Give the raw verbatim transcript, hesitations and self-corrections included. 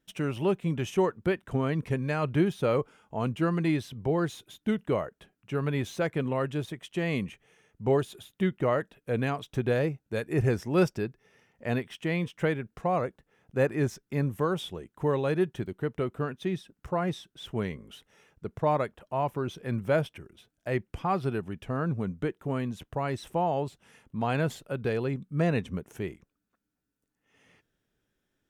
Investors looking to short Bitcoin can now do so on Germany's Börse Stuttgart, Germany's second largest exchange. Börse Stuttgart announced today that it has listed an exchange-traded product that is inversely correlated to the cryptocurrency's price swings. The product offers investors a positive return when Bitcoin's price falls, minus a daily management fee.